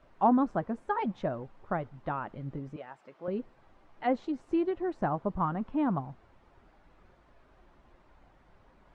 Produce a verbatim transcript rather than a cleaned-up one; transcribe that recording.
Almost like a sideshow, cried Dot enthusiastically, as she seated herself upon a camel.